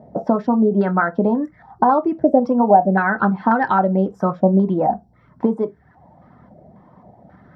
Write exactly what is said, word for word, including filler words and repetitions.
social media marketing, I'll be presenting a webinar on how to automate social media. Visit